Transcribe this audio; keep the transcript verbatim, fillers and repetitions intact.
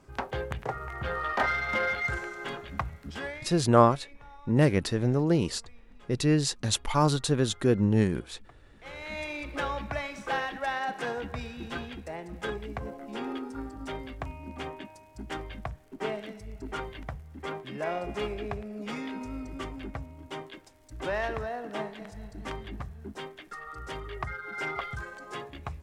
It is not negative in the least. It is as positive as good news. Ain't no place I'd rather be than with you. Yeah, loving you. Well, well, well.